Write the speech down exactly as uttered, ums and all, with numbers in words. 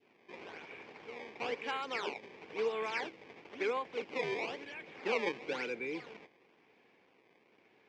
Hey, Carmo, you all right? You're awfully cool. Come on, Saturday.